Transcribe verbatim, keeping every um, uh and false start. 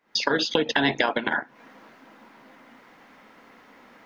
First Lieutenant Governor.